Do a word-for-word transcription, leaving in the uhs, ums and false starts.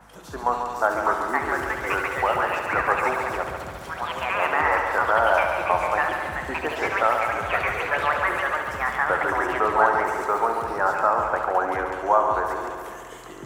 Simon Nali Madrid, voilà, je la façon c'est ce que c'est ça. Les besoins, les besoins qui en charge, fait qu'on les voit revenir.